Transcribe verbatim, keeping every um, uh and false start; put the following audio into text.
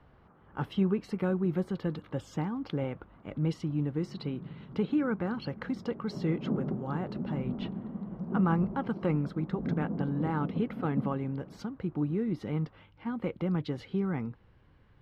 A few weeks ago we visited the Sound Lab at Massey University to hear about acoustic research with Wyatt Page. Among other things, we talked about the loud headphone volume that some people use and how that damages hearing.